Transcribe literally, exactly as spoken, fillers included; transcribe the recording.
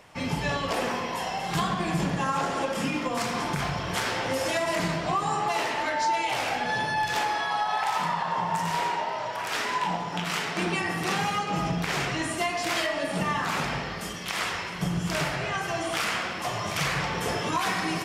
We filled hundreds of thousands of people. If there was a movement for change, we can fill this sanctuary with sound. So feel this heartbeat.